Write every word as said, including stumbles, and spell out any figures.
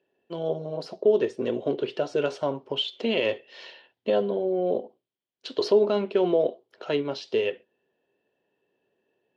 あの、そこをですね、もうほんとひたすら散歩して、で、あの、ちょっと双眼鏡も買いまして